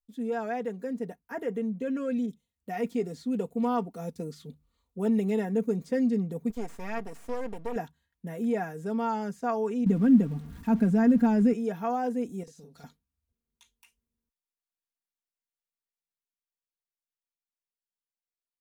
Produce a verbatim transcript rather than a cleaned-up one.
Juyawa ya danganta da adadin daloli da ake da su da kuma buƙatar su. Wannan yana nufin canjin da kuke saya da sayar da dala na iya zama sa'o'i daban-daban. Haka zalika zai iya hawa zai iya sauka.